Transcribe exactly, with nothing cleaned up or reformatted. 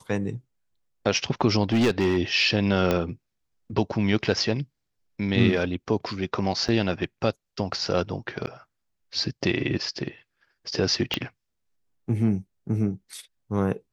traîner. Bah, je trouve qu'aujourd'hui, il y a des chaînes euh, beaucoup mieux que la sienne. Mais Hmm. à l'époque où j'ai commencé, il n'y en avait pas tant que ça. Donc, euh, c'était, c'était, c'était assez utile. Mhm. Mhm. Ouais.